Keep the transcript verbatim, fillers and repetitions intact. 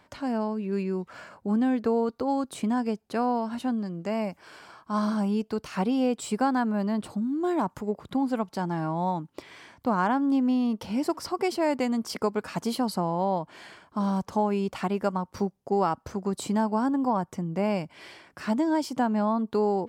같아요. 유유. 오늘도 또 쥐나겠죠? 하셨는데, 아, 이 또 다리에 쥐가 나면은 정말 아프고 고통스럽잖아요. 또 아람님이 계속 서 계셔야 되는 직업을 가지셔서 아, 더 이 다리가 막 붓고 아프고 쥐나고 하는 것 같은데 가능하시다면 또